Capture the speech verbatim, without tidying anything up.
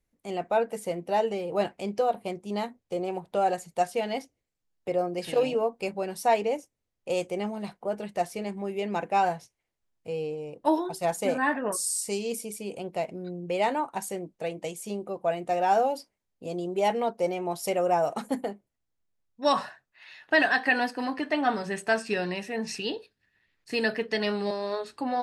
en la parte central de, bueno, en toda Argentina tenemos todas las estaciones, pero donde yo Sí. vivo, que es Buenos Aires, eh, tenemos las cuatro estaciones muy bien marcadas. Eh, o Oh, sea, qué hace, raro. sí, sí, sí, en, ca- en verano hacen treinta y cinco cuarenta grados y en invierno tenemos cero grados. Buah. Bueno, acá no es como que tengamos estaciones en sí, sino que tenemos como